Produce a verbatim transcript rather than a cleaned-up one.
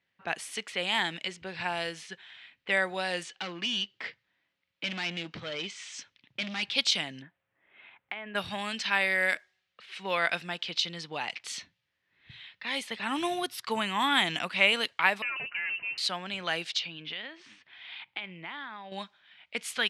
at six a.m. is because there was a leak in my new place in my kitchen. And the whole entire floor of my kitchen is wet. Guys, like, I don't know what's going on, okay? Like, I've so many life changes. And now it's like